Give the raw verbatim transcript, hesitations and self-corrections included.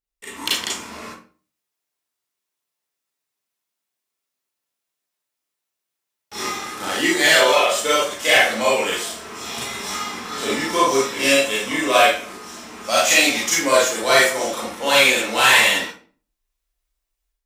You can have a lot of stuff to guacamoles. So you put with it that you like, if I change it too much, the wife gonna complain and whine.